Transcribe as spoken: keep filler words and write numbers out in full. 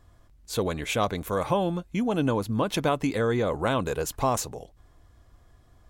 So when you're shopping for a home, you want to know as much about the area around it as possible.